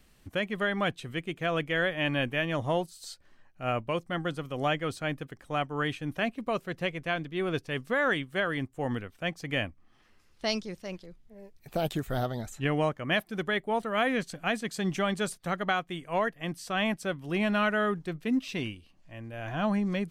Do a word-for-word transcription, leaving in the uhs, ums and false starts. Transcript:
Thank you very much, Vicki Caligera and uh, Daniel Holtz, uh, both members of the LIGO Scientific Collaboration. Thank you both for taking time to be with us today. Very, very informative. Thanks again. Thank you. Thank you. Thank you for having us. You're welcome. After the break, Walter Isaacson joins us to talk about the art and science of Leonardo da Vinci and uh, how he made